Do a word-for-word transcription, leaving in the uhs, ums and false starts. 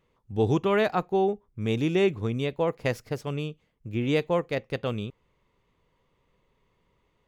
বহুতৰে আকৌ মেলিলেই ঘৈণীয়েকৰ খেচখেচনি গিৰিয়েকৰ কেটকেটনি